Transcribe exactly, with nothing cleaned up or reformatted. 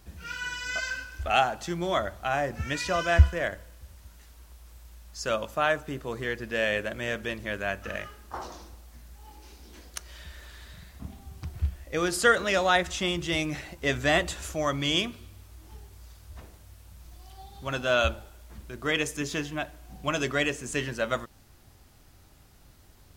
Ah, two more. I missed y'all back there. So, five people here today that may have been here that day. It was certainly a life-changing event for me. One of the the greatest decision, one of the greatest decisions I've ever